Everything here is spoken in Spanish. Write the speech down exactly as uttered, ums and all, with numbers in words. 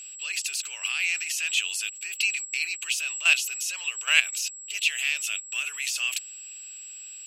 Place to score high-end essentials at fifty to eighty percent less than similar brands. Get your hands on buttery soft